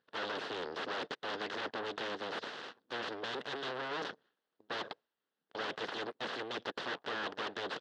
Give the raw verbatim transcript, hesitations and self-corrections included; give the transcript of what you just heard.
other fields. Like, uh, the example we gave is there's men in the world, but like if you if you meet the top row, then there's